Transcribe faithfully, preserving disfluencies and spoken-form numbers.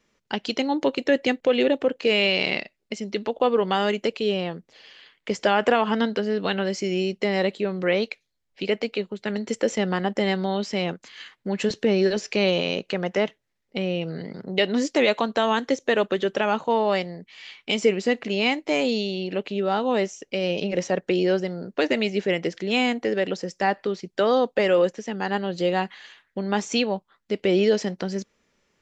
Aquí tengo un poquito de tiempo libre porque me sentí un poco abrumado ahorita que, que estaba trabajando, entonces, bueno, decidí tener aquí un break. Fíjate que justamente esta semana tenemos eh, muchos pedidos que, que meter. Em, yo no sé si te había contado antes, pero pues yo trabajo en, en servicio al cliente y lo que yo hago es eh, ingresar pedidos de, m- pues, de mis diferentes clientes, ver los estatus y todo, pero esta semana nos llega un masivo de pedidos, entonces